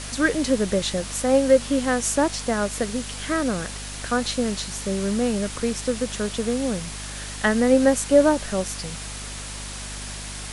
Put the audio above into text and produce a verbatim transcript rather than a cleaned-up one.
has written to the bishop, saying that he has such doubts that he cannot conscientiously remain a priest of the Church of England, and that he must give up Helston.